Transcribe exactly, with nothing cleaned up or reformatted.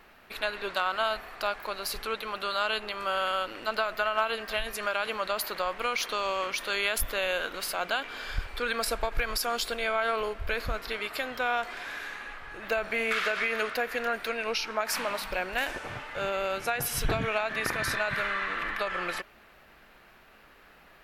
Nedelju dana, tako da se trudimo da, u narednim, da, da na narednim treninzima radimo dosta dobro, što, što i jeste do sada. Trudimo se da popravimo sve ono što nije valjalo u prethodna tri vikenda, da bi, da bi u taj finalni turnir ušli maksimalno spremne. E, zaista se dobro radi, iskreno se nadam dobrom rezultatu.